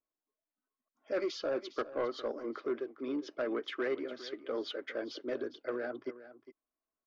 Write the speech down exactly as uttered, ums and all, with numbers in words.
Heaviside's proposal included means by which radio signals are transmitted around the